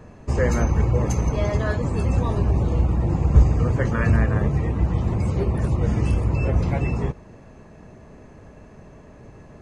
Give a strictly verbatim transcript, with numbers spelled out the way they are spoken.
Same as before. Yeah, no, this is this one we can keep. It looks like nine nine nine too. That's